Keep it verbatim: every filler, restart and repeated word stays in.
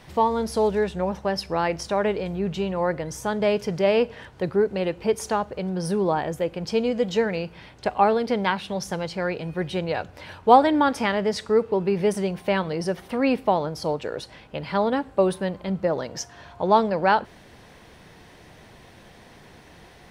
Fallen Soldiers Northwest Ride started in Eugene, Oregon Sunday. Today, the group made a pit stop in Missoula as they continue the journey to Arlington National Cemetery in Virginia. While in Montana, this group will be visiting families of three fallen soldiers in Helena, Bozeman, and Billings. Along the route,